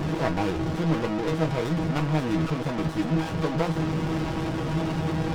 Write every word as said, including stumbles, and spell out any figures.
Kết quả này thêm một lần nữa cho thấy năm hai nghìn không trăm mười chín công tác